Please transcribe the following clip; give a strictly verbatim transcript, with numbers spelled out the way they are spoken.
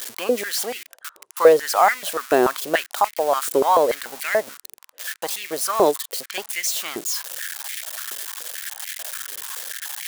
dangerously, for as his arms were bound he might topple off the wall into the garden. But he resolved to take this chance.